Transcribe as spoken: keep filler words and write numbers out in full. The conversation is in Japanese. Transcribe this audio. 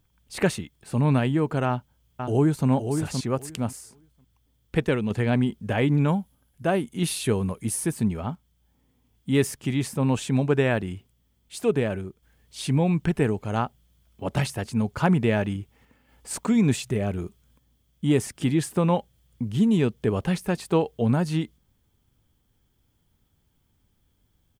しかしその内容からおおよその察しはつきます。ペテロの手紙だいにのだいいっ章の一節には、イエス・キリストのしもべであり使徒であるシモン・ペテロから私たちの神であり救い主であるイエス・キリストの義によって私たちと同じ